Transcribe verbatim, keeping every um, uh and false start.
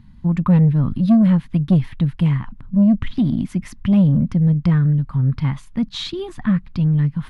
Lord Grenville, you have the gift of gab. Will you please explain to Madame la Comtesse that she is acting like a